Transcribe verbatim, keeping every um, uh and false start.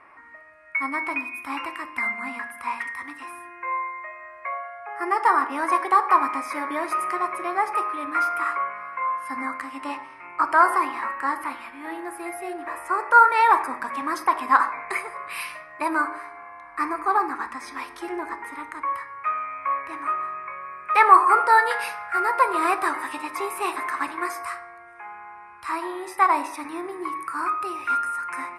あなたに伝えたかった思いを伝えるためです。あなたは病弱だった私を病室から連れ出してくれました。そのおかげでお父さんやお母さんや病院の先生には相当迷惑をかけましたけどでもあの頃の私は生きるのが辛かった。でもでも本当にあなたに会えたおかげで人生が変わりました。退院したら一緒に海に行こうっていう約束。